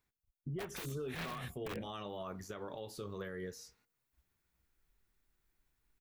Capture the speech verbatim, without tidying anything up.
He had some really thoughtful yeah. monologues that were also hilarious.